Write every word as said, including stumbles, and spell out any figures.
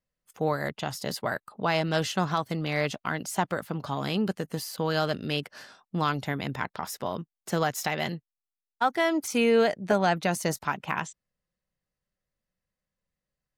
for justice work, why emotional health and marriage aren't separate from calling, but that the soil that make long-term impact possible. So let's dive in. Welcome to the Love Justice Podcast.